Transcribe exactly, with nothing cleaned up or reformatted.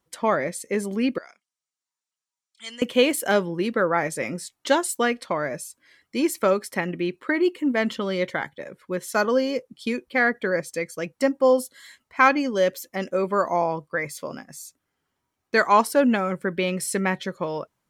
Taurus is Libra. In the case of Libra risings, just like Taurus, these folks tend to be pretty conventionally attractive, with subtly cute characteristics like dimples, pouty lips, and overall gracefulness. They're also known for being symmetrical